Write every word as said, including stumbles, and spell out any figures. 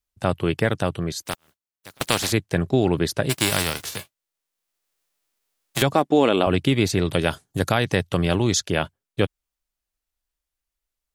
tautui kertautumistaan ja katosi sitten kuuluvista ikiajoiksi. Joka puolella oli kivisiltoja ja kaiteettomia luiskia,